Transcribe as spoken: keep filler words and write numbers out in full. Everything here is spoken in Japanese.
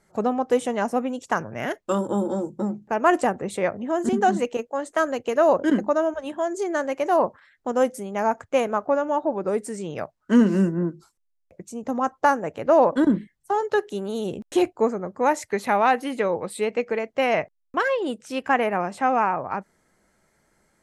子供と一緒に遊びに来たのね。うんうんうんうん。だからまるちゃんと一緒よ。日本人同士で結婚したんだけど、うん、で子供も日本人なんだけど、もうドイツに長くて、まあ子供はほぼドイツ人よ。うんうんうん。うちに泊まったんだけど、うん、その時に結構その詳しくシャワー事情を教えてくれて、毎日彼らはシャワーを浴